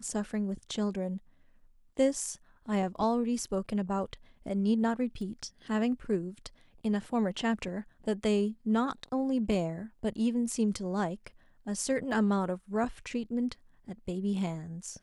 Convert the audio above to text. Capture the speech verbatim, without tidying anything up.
suffering with children. This I have already spoken about and need not repeat, having proved in a former chapter that they not only bear, but even seem to like, a certain amount of rough treatment at baby hands.